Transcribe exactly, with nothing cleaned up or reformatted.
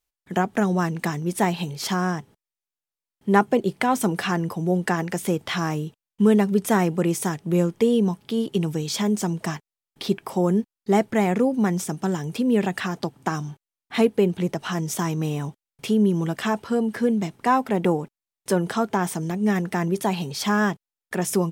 รับรางวัลการวิจัยแห่งชาตินับเป็นอีกก้าวสำคัญของวงการเกษตรไทยเมื่อนักวิจัยบริษัท Wealthy Monkey Innovation จำกัดคิดค้นและแปรรูปมันสำปะหลังที่มีราคาตกต่ำให้เป็นผลิตภัณฑ์ทรายแมวที่มีมูลค่าเพิ่มขึ้นแบบก้าวกระโดดจนเข้าตาสำนักงานการวิจัยแห่งชาติกระทรวง